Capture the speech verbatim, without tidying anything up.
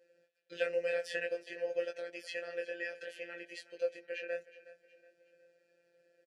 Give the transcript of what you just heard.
La numerazione continuò con la tradizionale delle altre finali disputate in precedenza.